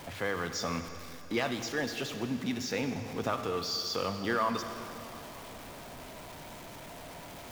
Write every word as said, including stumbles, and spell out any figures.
favorites, and yeah, the experience just wouldn't be the same without those, so you're on to